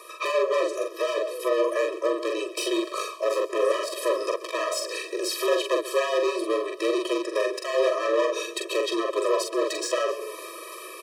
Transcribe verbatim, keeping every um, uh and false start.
There was a therefore an opening keep of a blast from the past. It is Flashback Fridays, where we dedicate the entire hour to catching up with our sporting side.